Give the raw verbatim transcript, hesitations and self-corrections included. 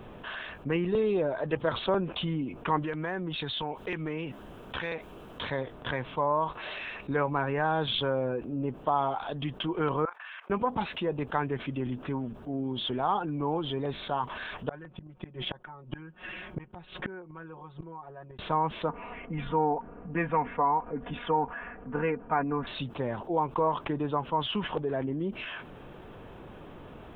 Mais il est euh, des personnes qui, quand bien même ils se sont aimés très très très fort, leur mariage euh, n'est pas du tout heureux. Non pas parce qu'il y a des cas d'infidélité ou, ou cela, non, je laisse ça dans l'intimité de chacun d'eux, mais parce que malheureusement à la naissance, ils ont des enfants qui sont drépanocytaires, ou encore que des enfants souffrent de l'anémie